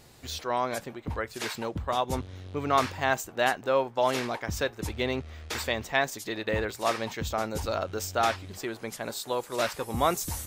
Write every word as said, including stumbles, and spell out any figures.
strong. I think we can break through this no problem. Moving on past that, though, volume, like I said at the beginning, was fantastic day to day. There's a lot of interest on this uh, this stock. You can see it's been kind of slow for the last couple months.